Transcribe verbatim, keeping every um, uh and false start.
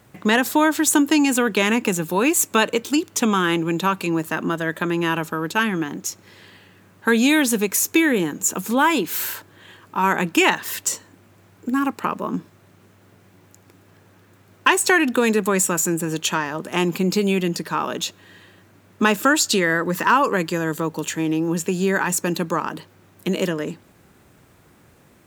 metaphor for something as organic as a voice, but it leaped to mind when talking with that mother coming out of her retirement. Her years of experience, of life, are a gift, not a problem. I started going to voice lessons as a child and continued into college. My first year without regular vocal training was the year I spent abroad, in Italy.